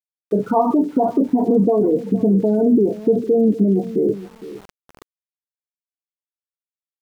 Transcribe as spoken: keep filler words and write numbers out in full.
The caucus subsequently voted to confirm the existing ministries.